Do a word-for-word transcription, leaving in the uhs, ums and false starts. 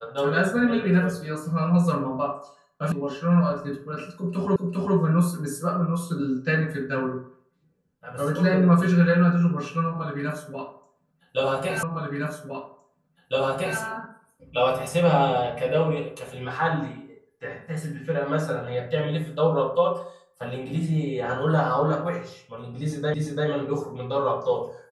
الدوري الاسباني مين بينافس فيه اصلا؟ هنهزر مع بعض. برشلونه واتلتيكو، واتلتيكو بتخرج بتخرج من النص من السباق من النص الثاني في الدوري. فبتلاقي ان مفيش غير ريال مدريد وبرشلونه هم اللي بينافسوا بعض. لو هتحسب هم اللي بينافسوا بعض. لو هتحسب لو هتحسبها كدوري كفي المحلي، تحسب الفرقه مثلا هي بتعمل ايه في دوري الابطال، فالانجليزي هنقولها هقول لك وحش، ما الانجليزي ده الانجليزي دايما بيخرج من دوري الابطال.